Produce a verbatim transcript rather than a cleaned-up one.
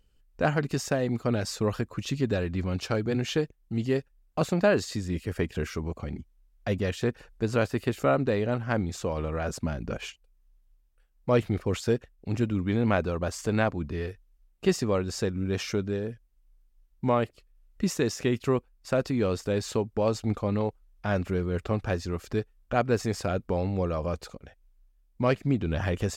در حالی که سعی میکنه از سوراخ کوچیک در لیوان چای بنوشه، میگه آسان‌تر از چیزیه که فکرش رو بکنی. اگرچه وزارت کشورم دقیقاً همین سوالا رو از من داشت. مایک میپرسه اونجا دوربین مداربسته نبوده؟ کسی وارد سلولش شده؟ مایک پیست اسکیت رو ساعت یازده صبح باز میکنه و اندرو اورتون پذیرفته قبل از این ساعت با اون ملاقات کنه. مایک میدونه هر کسی